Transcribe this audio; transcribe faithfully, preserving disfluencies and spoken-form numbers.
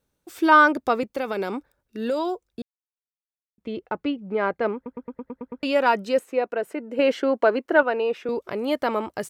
ऊफ्लाङ्ग् पवित्रवनं लो इति अपि ज्ञातं राज्यस्य प्रसिद्धेषु पवित्रवनेषु अन्यतमम् अस्ति।